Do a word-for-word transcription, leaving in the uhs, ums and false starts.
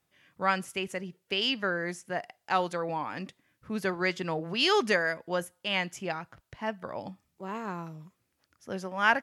Ron states that he favors the Elder Wand, whose original wielder was Antioch Peveril. Wow. So there's a lot of